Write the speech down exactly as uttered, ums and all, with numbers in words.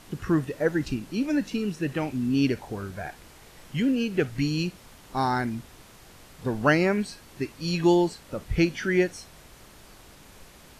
to prove to every team, even the teams that don't need a quarterback. You need to be on the Rams, the Eagles, the Patriots,